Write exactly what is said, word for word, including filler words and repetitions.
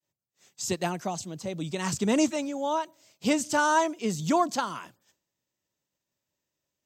Sit down across from a table. You can ask him anything you want. His time is your time.